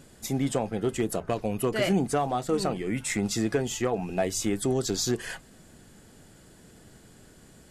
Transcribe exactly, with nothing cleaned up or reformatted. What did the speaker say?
心地状况都觉得找不到工作，可是你知道吗？社会上有一群其实更需要我们来协助，或者是